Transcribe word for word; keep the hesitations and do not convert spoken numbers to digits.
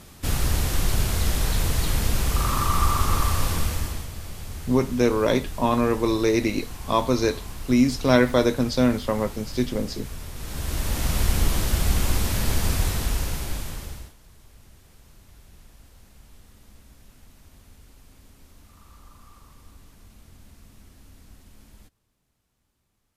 Would the Right Honourable Lady opposite please clarify the concerns from her constituency?